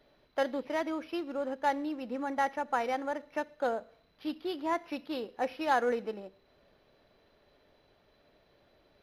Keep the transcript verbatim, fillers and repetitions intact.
तर दुसऱ्या दिवशी विरोधकांनी विधिमंडळाच्या पायऱ्यांवर चक्क चिकी घ्या चिकी अशी आरोळी दिली।